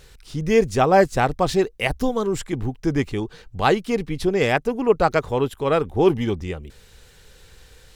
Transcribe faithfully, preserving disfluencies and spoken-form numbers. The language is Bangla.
খিদের জ্বালায় চারপাশের এত মানুষকে ভুগতে দেখেও বাইকের পিছনে এতগুলো টাকা খরচ করার ঘোর বিরোধী আমি।